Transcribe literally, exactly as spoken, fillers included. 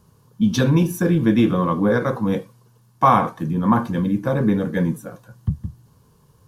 I giannizzeri vedevano la guerra come parte di una macchina militare ben organizzata.